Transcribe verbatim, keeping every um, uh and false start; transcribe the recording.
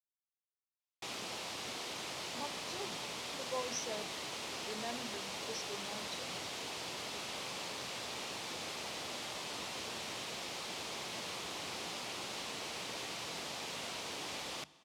Not two, the boy said, remembering Crystal Mountain.